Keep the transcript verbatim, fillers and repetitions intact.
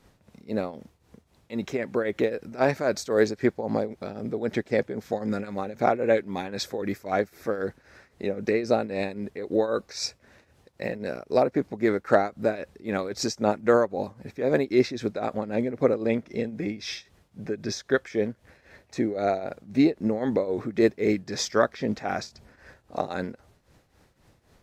you know, and you can't break it. I've had stories of people on my um, the winter camping forum that I'm on. I've had it out in minus forty-five for, you know, days on end. It works. And uh, a lot of people give a crap that, you know, it's just not durable. If you have any issues with that one, I'm going to put a link in the sh- the description to uh, Viet Normbo, who did a destruction test on